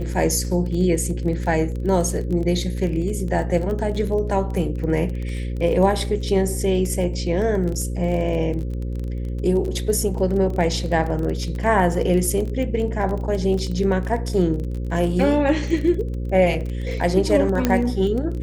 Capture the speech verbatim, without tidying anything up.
me faz sorrir, assim, que me faz, nossa, me deixa feliz e dá até vontade de voltar ao tempo, né? É, eu acho que eu tinha seis, sete anos, é, eu, tipo assim, quando meu pai chegava à noite em casa, ele sempre brincava com a gente de macaquinho. Aí, ah. é, a gente era um macaquinho